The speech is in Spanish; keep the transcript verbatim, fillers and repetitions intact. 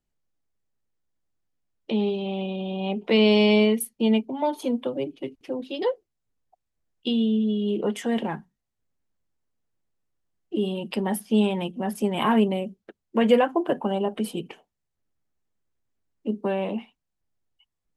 Eh, pues tiene como ciento veintiocho gigas y ocho de RAM. ¿Y qué más tiene? ¿Qué más tiene? Ah, viene. Pues yo la compré con el lapicito. Y pues